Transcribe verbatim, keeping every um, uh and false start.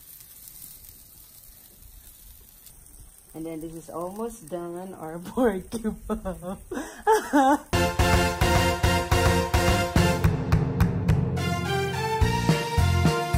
And then this is almost done, our porcupine.